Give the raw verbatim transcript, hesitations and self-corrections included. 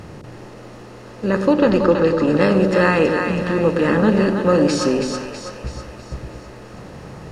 La foto di copertina ritrae il primo piano di Morrissey.